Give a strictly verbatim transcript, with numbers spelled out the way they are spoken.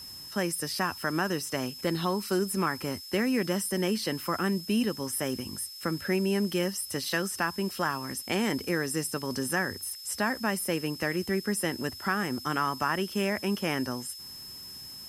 place to shop for Mother's Day than Whole Foods Market. They're your destination for unbeatable savings, from premium gifts to show-stopping flowers and irresistible desserts. Start by saving thirty-three percent with Prime on all body care and candles.